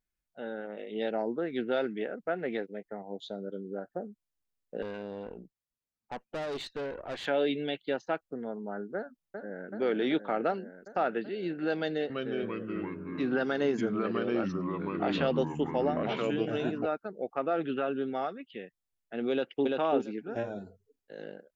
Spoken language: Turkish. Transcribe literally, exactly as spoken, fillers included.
e, yer aldığı güzel bir yer. Ben de gezmekten hoşlanırım zaten. E, Hatta işte aşağı inmek yasaktı normalde. E, Böyle yukarıdan sadece izlemeni e, izlemene izin veriyorlar. Aşağıda su falan var. Suyun rengi zaten o kadar güzel bir mavi ki. Hani böyle turkuaz gibi. Evet. E,